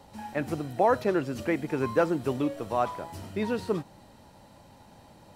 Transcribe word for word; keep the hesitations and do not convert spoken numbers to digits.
And for the bartenders, it's great because it doesn't dilute the vodka. These are some